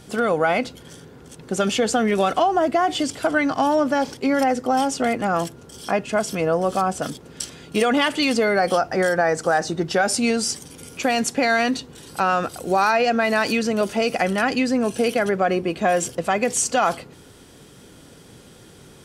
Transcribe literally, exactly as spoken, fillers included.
through, right? Because I'm sure some of you are going, oh my god, she's covering all of that iridized glass right now. I trust me, it'll look awesome. You don't have to use iridized glass. You could just use transparent. Um, why am I not using opaque? I'm not using opaque, everybody, because if I get stuck,